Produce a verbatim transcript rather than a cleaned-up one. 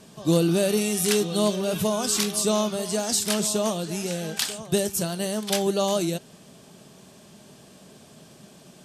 گل بریزید نقل پاشید شام جشن و شادیه به تن مولای